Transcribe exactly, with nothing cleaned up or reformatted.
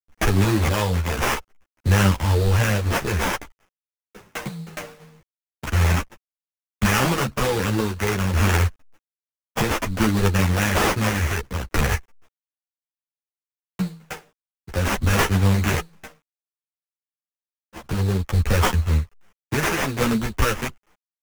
to lose all of this. Now all we'll have is this. Okay. Now I'm going to throw a little gate on here just to get rid of that last snare hit right there. That's the best we're going to get. A little compression here. This isn't going to be perfect.